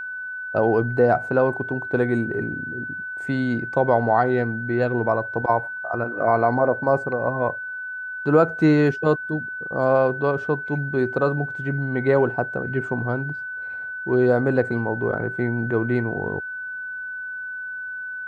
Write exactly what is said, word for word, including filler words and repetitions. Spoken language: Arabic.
او ابداع. في الاول كنت ممكن تلاقي ال... ال... ال- في طابع معين بيغلب على الطباعة على على العمارة في مصر. اه دلوقتي شوية طوب، اه ده شوية طوب بيترز، ممكن تجيب مجاول حتى، ما تجيبش مهندس ويعمل لك الموضوع، يعني في مجاولين و...